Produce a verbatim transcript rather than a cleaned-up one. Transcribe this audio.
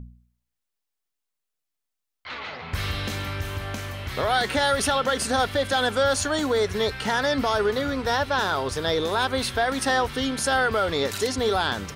Mariah Carey celebrated her fifth anniversary with Nick Cannon by renewing their vows in a lavish fairy tale themed ceremony at Disneyland.